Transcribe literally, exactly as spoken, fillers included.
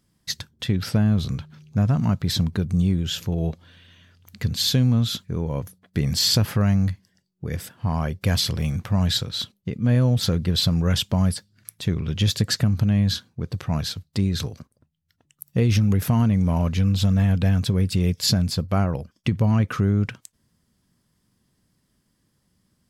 two thousand. Now that might be some good news for consumers who have been suffering with high gasoline prices. It may also give some respite to logistics companies with the price of diesel. Asian refining margins are now down to eighty-eight cents a barrel. Dubai crude